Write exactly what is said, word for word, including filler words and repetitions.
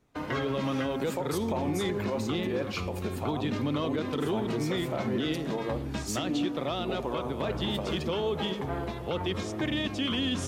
Было много трудных дней, будет много трудных дней. Значит, рано подводить итоги. Вот и встретились